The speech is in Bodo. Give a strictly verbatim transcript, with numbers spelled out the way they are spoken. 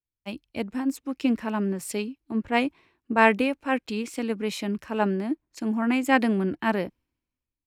एडभान्स बुकिं खालामनोसै ओमफ्राय बार्डे पार्टि सेलेब्रेसन खालामनो सोंहरनाय जादोंमोन आरो।